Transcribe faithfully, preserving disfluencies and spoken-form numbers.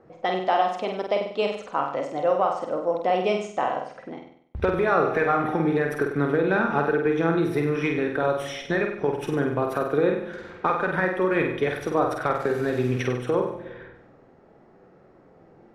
Տանի տարածքեն մտել կեղծ քարտեզներով ասելով, որ դա իրենց տարածքն է։ Տվյալ տեղանքում իրենց գտնվելը Ադրբեջանի զինուժի ներկայացուցիչները փորձում են բացատրել ակնհայտորեն կեղծված քարտեզների միջոցով